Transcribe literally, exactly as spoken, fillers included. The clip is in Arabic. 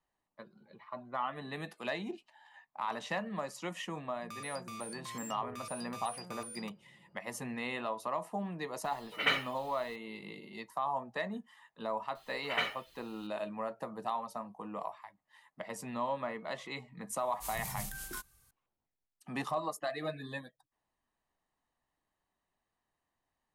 ال- الحد ده عامل ليميت قليل علشان ما يصرفش وما الدنيا ما تتبهدلش منه، عامل مثلا ليميت عشرة آلاف جنيه، بحيث ان ايه لو صرفهم دي يبقى سهل في ايده ان هو ي- يدفعهم تاني، لو حتى ايه هيحط ال- المرتب بتاعه مثلا كله او حاجة، بحيث ان هو ما يبقاش ايه متسوح في اي حاجة. بيخلص تقريبا الليميت.